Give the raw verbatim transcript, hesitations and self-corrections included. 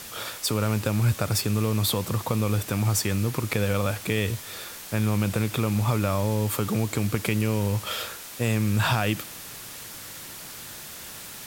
seguramente vamos a estar haciéndolo nosotros cuando lo estemos haciendo, porque de verdad es que en el momento en el que lo hemos hablado fue como que un pequeño eh, hype